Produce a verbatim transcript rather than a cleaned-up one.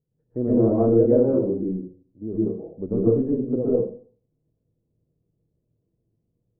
him and Ron together would be beautiful. But don't you think you could have